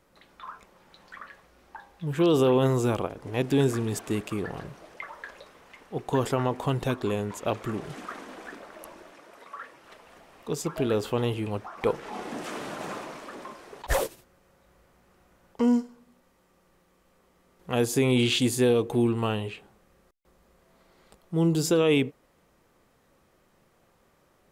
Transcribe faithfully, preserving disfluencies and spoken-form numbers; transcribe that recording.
Mushoza wenza right, ngayitwenza mistake one. Ukhohlwa ama contact lens are blue. Kusiphila sifane nje ngodo. Mm. Ayisengishise kakhulu manje. Umuntu sekayi